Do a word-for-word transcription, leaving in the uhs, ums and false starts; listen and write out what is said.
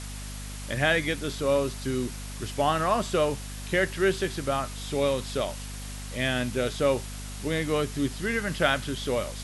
and how to get the soils to respond, and also characteristics about soil itself. And uh, so we're going to go through three different types of soils.